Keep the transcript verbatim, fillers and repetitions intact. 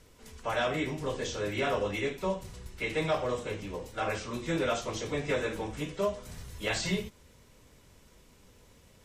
para abrir un proceso de diálogo directo que tenga por objetivo la resolución de las consecuencias del conflicto y así